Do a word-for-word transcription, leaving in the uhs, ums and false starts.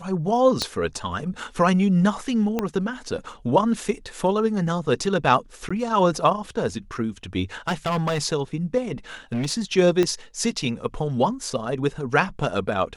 I was for a time, for I knew nothing more of the matter, one fit following another, till about three hours after, as it proved to be, I found myself in bed, and Missus Jervis sitting upon one side with her wrapper about